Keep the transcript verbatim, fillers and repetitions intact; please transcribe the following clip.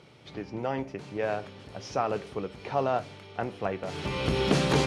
It's his ninetieth year, a salad full of colour and flavour.